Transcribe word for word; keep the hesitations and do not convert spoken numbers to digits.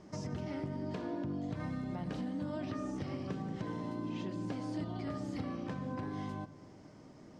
Maintenant je sais, je sais ce que c'est.